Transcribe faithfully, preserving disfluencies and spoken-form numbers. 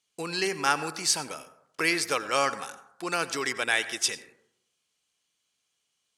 उनले मामुतीसँग प्रेज द लर्डमा पुनः जोडी बनाएकी छिन्।